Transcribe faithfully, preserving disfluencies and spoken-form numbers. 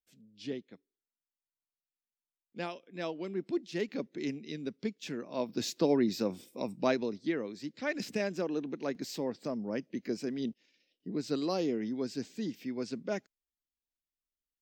Jacob. Now, now when we put Jacob in, in the picture of the stories of, of Bible heroes, he kind of stands out a little bit like a sore thumb, right? Because, I mean, he was a liar, he was a thief, he was a back.